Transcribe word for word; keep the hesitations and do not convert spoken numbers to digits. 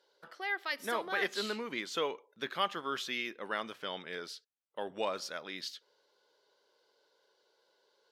clarified so no, much. No, but it's in the movie. So the controversy around the film is, or was at least,